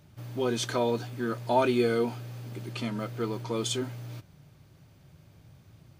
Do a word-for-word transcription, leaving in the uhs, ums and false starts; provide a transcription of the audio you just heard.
what is called your audio. Get the camera up here a little closer.